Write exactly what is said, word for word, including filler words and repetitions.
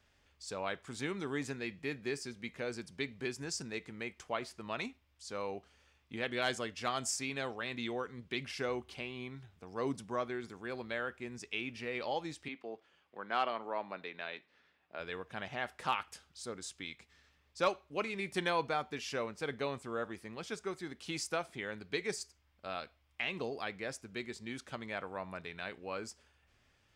So I presume the reason they did this is because it's big business and they can make twice the money. So you had guys like John Cena, Randy Orton, Big Show, Kane, the Rhodes Brothers, the Real Americans, A J. All these people were not on Raw Monday night. Uh, they were kind of half-cocked, so to speak. So what do you need to know about this show? Instead of going through everything, let's just go through the key stuff here. And the biggest uh, angle, I guess, the biggest news coming out of Raw Monday night was